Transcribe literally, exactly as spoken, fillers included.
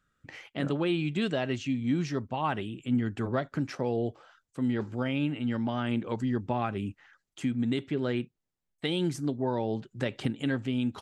And yeah. the way you do that is you use your body and your direct control from your brain and your mind over your body to manipulate things in the world that can intervene,